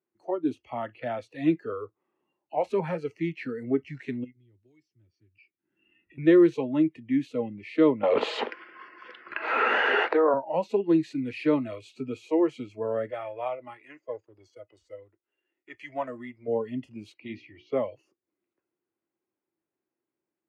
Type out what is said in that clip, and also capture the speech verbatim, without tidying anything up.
record this podcast, Anchor also has a feature in which you can leave me a voice message, and there is a link to do so in the show notes. There are also links in the show notes to the sources where I got a lot of my info for this episode, if you want to read more into this case yourself.